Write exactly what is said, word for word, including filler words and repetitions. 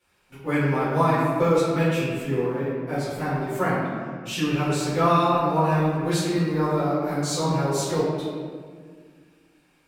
When my wife first mentioned Fiore as a family friend, she would have a cigar in one hand, whiskey in the other, and somehow scold.